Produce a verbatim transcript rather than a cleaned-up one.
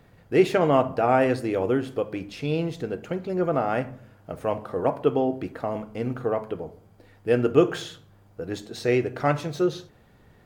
They shall not die as the others, but be changed in the twinkling of an eye, and from corruptible become incorruptible. Then the books, that is to say, the consciences,